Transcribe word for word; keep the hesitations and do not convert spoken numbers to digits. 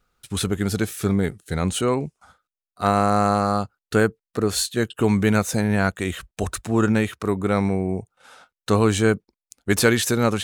způsob, jakým se ty filmy financujou. A to je prostě kombinace nějakých podpůrných programů, toho, že vy třeba, když chcete natočit